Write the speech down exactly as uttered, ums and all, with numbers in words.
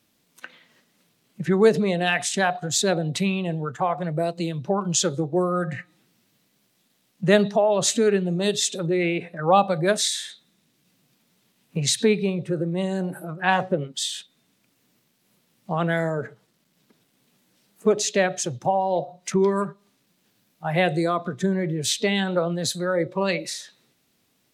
If you're with me in Acts chapter seventeen, and we're talking about the importance of the word, then Paul stood in the midst of the Areopagus. He's speaking to the men of Athens. On our Footsteps of Paul tour, I had the opportunity to stand on this very place